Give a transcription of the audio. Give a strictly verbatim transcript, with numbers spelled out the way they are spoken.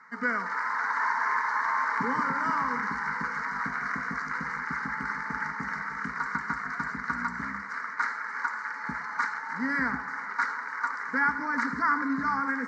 Bell. One round. Yeah. Bad Boys of Comedy, y'all.